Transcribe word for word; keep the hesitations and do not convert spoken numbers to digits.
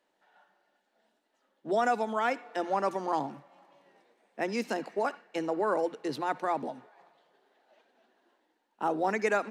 One of them right and one of them wrong. And you think, what in the world is my problem? I want to get up